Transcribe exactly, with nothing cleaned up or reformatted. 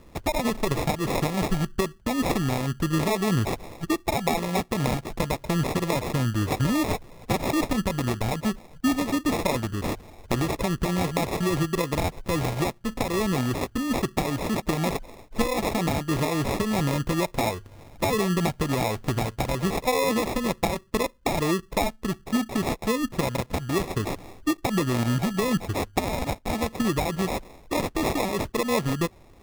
para reforçar o senso de pertencimento dos alunos e trabalham na temática da conservação dos rios, a sustentabilidade e os resíduos sólidos. Eles contêm as bacias hidrográficas de Apucarana e os principais sistemas relacionados ao saneamento local. Além do material que vai para as escolas, a Sanepar preparou quatro kits com quebra-cabeças e tabuleiros gigantes para as atividades especiais promovidas